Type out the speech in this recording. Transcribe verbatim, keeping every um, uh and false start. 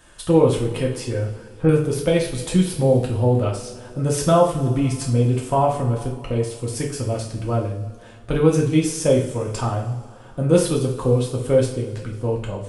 Stores were kept here, so that the space was too small to hold us, and the smell from the beasts made it far from a fit place for six of us to dwell in, but it was at least safe for a time, and this was of course the first thing to be thought of.